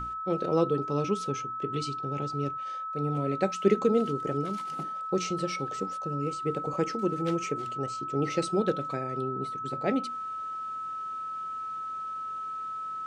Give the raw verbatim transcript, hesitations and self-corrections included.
Вот, ладонь положу свою, чтобы приблизительно размер понимали. Так что рекомендую, прям нам очень зашел. Ксюха сказала, я себе такой хочу, буду в нем учебники носить. У них сейчас мода такая, они не с рюкзаками.